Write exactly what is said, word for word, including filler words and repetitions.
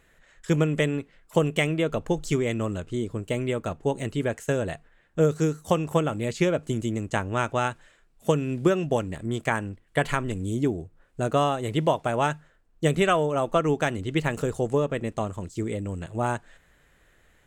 คือมันเป็นคนแก๊งเดียวกับพวก คิว เอ นนท์เหรอพี่คนแก๊งเดียวกับพวก Anti Vaxxer แหละเออคือคนคนเหล่านี้เชื่อแบบจริงๆจังๆมากว่าคนเบื้องบนเนี่ยมีการกระทำอย่างนี้อยู่แล้วก็อย่างที่บอกไปว่าอย่างที่เราเราก็รู้กันอย่างที่พี่ธันเคย cover ไปในตอนของ คิว เอ นนท์น่ะว่า